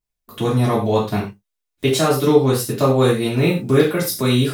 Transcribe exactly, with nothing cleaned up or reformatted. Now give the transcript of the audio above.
Під час Другої світової війни Биркарц поїхав